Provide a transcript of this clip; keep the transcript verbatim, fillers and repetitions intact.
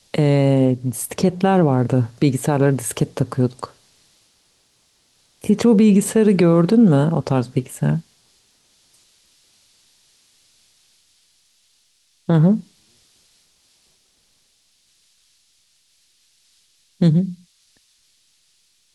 Ee, disketler vardı. Bilgisayarlara disket takıyorduk. Hiç o bilgisayarı gördün mü? O tarz bilgisayar. Hı hı. Hı hı.